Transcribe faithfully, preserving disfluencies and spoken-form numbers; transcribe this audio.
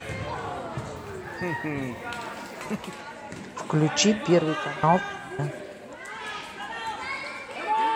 включи первый канал